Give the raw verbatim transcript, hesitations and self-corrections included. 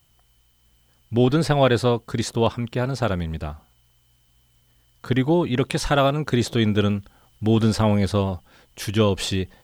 모든 생활에서 그리스도와 함께하는 사람입니다. 그리고 이렇게 살아가는 그리스도인들은 모든 상황에서 주저없이